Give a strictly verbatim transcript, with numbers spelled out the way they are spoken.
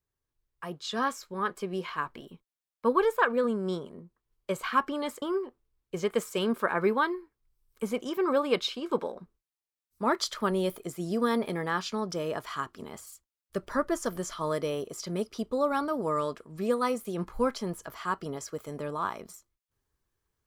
I just want to be happy. But what does that really mean? Is happiness, is it the same for everyone? Is it even really achievable? March twentieth is the U N International Day of Happiness. The purpose of this holiday is to make people around the world realize the importance of happiness within their lives.